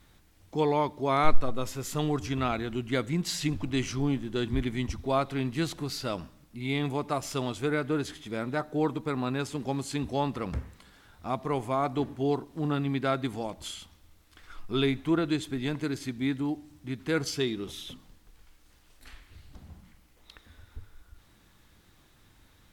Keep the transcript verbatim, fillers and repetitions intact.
Coloco a ata da sessão ordinária do dia vinte e cinco de junho de dois mil e vinte e quatro em discussão e em votação. Os vereadores que estiverem de acordo permaneçam como se encontram. Aprovado por unanimidade de votos. Leitura do expediente recebido de terceiros.